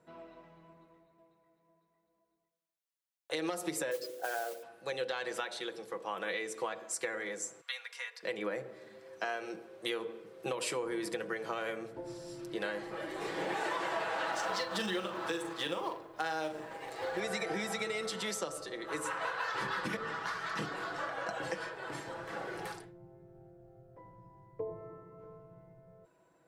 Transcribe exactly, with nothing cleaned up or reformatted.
It must be said, uh, when your dad is actually looking for a partner, it is quite scary as being the kid anyway. Um, you're not sure who he's going to bring home, you know. You're not? You're not? Um, who's he, who's he going to introduce us to? It's...